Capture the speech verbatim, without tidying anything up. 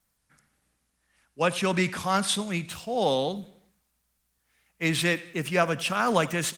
What you'll be constantly told is that if you have a child like this,